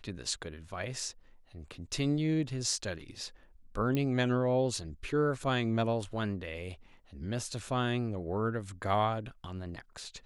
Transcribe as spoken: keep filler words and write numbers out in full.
accepted this good advice and continued his studies, burning minerals and purifying metals one day and mystifying the Word of God on the next.